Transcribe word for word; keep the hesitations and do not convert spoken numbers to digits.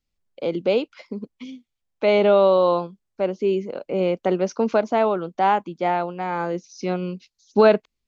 el vape, pero, pero sí, eh, tal vez con fuerza de voluntad y ya una decisión fuerte